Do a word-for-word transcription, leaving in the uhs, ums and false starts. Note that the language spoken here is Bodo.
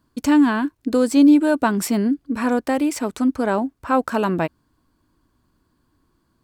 बिथाङा द'जिनिबो बांसिन भारतारि सावथुनफोराव फाव खालामबाय।